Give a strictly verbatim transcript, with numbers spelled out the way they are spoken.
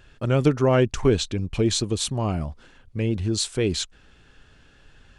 Another dry twist in place of a smile made his face